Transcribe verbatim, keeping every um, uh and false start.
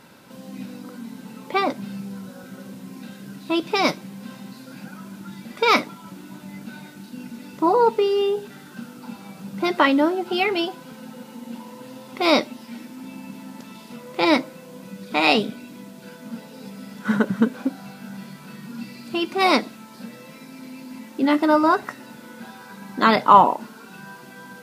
Pen. Hey, Pen. Pen. Bulby. Pimp, I know you hear me. Pimp. Pimp. Hey. Hey, Pimp. You're not gonna look? Not at all.